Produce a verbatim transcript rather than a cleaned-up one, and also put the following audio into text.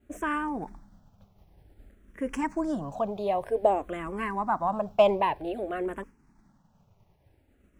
เศร้าคือแค่ผู้หญิงคนเดียวคือบอกแล้วไงว่าแบบว่ามันเป็นแบบนี้ของมันมาตั้ง